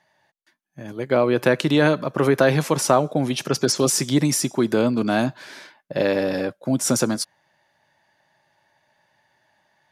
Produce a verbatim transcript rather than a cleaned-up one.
É legal, e até queria aproveitar e reforçar um convite para as pessoas seguirem se cuidando, né, é, com o distanciamento